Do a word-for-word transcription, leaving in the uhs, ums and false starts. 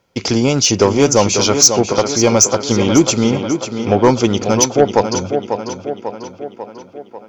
i klienci dowiedzą się, że współpracujemy z takimi ludźmi, mogą wyniknąć kłopoty.